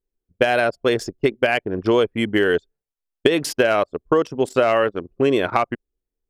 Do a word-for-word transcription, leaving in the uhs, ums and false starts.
badass place to kick back and enjoy a few beers. Big stouts, approachable sours, and plenty of hoppy